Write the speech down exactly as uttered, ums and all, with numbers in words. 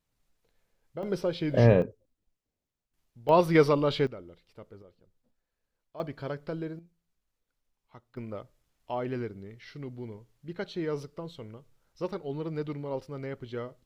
Ben mesela şey düşünüyorum. Evet. Bazı yazarlar şey derler kitap yazarken. Abi karakterlerin hakkında ailelerini, şunu bunu birkaç şey yazdıktan sonra zaten onların ne durumlar altında ne yapacağı